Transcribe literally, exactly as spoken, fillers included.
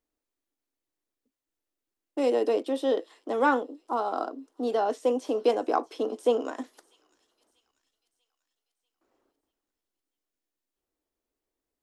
对对对，就是能让呃你的心情变得比较平静嘛。